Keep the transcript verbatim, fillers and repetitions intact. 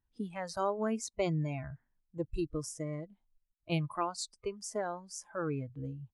"He has always been there," the people said, and crossed themselves hurriedly.